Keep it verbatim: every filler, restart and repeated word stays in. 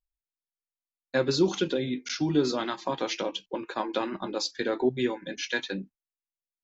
Er besuchte die Schule seiner Vaterstadt und kam dann an das Pädagogium in Stettin.